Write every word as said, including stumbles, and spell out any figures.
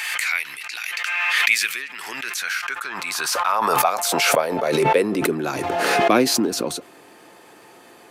Kein Mitleid. Diese wilden Hunde zerstückeln dieses arme Warzenschwein bei lebendigem Leib, beißen es aus